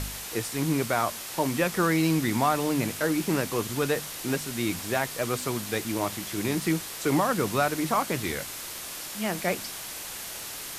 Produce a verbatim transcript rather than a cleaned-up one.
is thinking about home decorating, remodeling, and everything that goes with it, and this is the exact episode that you want to tune into. So Margot, glad to be talking to you. Yeah, great.